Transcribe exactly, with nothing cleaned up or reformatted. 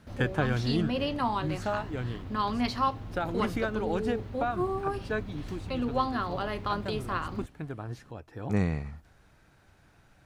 บางทีไม่ได้นอนเลยค่ะน้องเนี่ยชอบขวนประตูไม่รู้ว่าเหงาอะไรตอนตีสาม네